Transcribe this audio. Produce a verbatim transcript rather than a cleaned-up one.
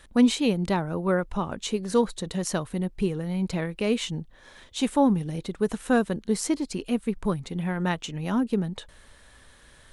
When she and Darrow were apart, she exhausted herself in appeal and interrogation. She formulated with a fervent lucidity every point in her imaginary argument.